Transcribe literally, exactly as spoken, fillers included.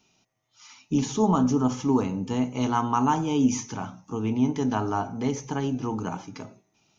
Il suo maggior affluente è la Malaja Istra, proveniente dalla destra idrografica.